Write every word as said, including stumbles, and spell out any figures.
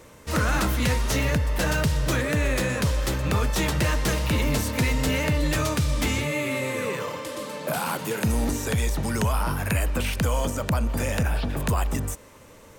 Прав я где-то был, но тебя так искренне любил. Обернулся весь бульвар, это что за пантера в платье?